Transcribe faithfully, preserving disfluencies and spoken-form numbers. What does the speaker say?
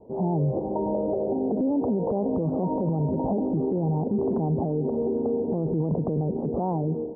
ten. If you want to adopt or foster one to pet, you see on our Instagram page, or if you want to donate supplies,